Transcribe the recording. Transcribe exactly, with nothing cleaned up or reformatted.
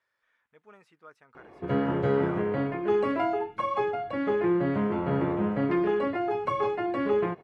Ne pune în situația în care se